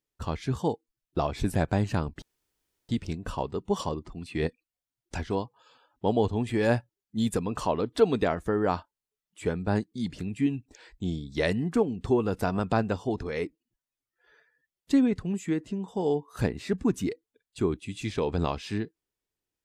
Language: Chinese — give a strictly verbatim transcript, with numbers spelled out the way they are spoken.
考试后，老师在班上批评考得不好的同学。他说：“某某同学，你怎么考了这么点分啊？全班一平均，你严重拖了咱们班的后腿。”这位同学听后很是不解，就举起手问老师：“